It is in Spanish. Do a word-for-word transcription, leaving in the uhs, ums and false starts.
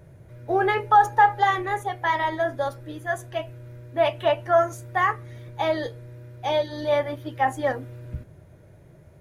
Una imposta plana separa los dos pisos que, de que consta el, el edificación.